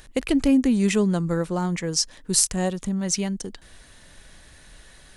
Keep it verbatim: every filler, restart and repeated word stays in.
It contained the usual number of loungers, who stared at him as he entered.